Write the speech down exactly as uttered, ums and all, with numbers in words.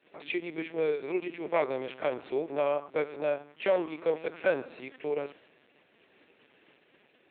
chcielibyśmy zwrócić uwagę mieszkańców na pewne ciągi konsekwencji, które